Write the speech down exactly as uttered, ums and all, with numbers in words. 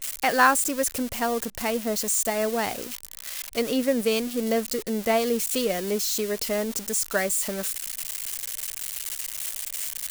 At last he was compelled to pay her to stay away, and even then he lived in daily fear lest she return to disgrace him.